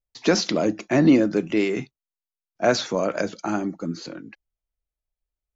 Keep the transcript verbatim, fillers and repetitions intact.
just like any other day as far as I am concerned.